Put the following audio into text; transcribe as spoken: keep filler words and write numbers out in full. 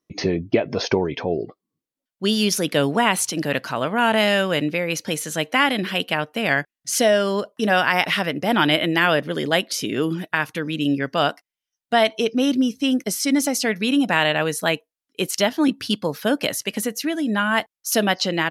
to get the story told. We usually go west and go to Colorado and various places like that and hike out there. So, you know, I haven't been on it, and now I'd really like to after reading your book. But it made me think, as soon as I started reading about it, I was like, it's definitely people focused, because it's really not so much a nat-